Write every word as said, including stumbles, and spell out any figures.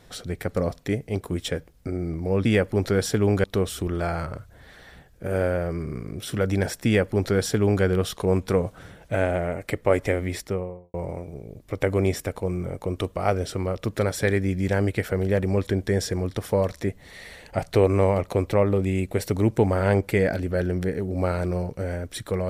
dei Caprotti, in cui c'è molti appunto d'Esselunga sulla, ehm, sulla dinastia appunto d'Esselunga e dello scontro eh, che poi ti aveva visto protagonista con, con tuo padre, insomma tutta una serie di dinamiche familiari molto intense e molto forti attorno al controllo di questo gruppo, ma anche a livello inve- umano, eh, psicologico.